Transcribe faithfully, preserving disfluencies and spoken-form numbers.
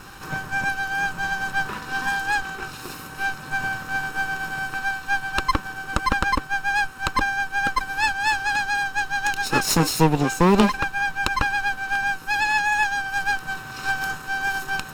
So that's sensitivity thirty.